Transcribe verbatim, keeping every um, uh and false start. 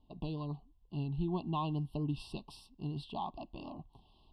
at Baylor, and he went nine and thirty-six in his job at Baylor.